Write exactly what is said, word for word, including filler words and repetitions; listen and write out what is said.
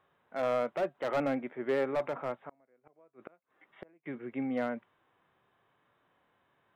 다 자가난기 페베 랍다카 상마레 하바도다 셀리큐 브기미야